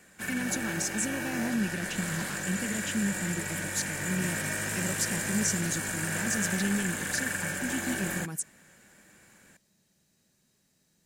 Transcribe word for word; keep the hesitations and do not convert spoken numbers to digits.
Financován z azylového, migračního a integračního fondu Evropské unie. Evropská komise nezodpovídá za zveřejnění obsah a užití informací.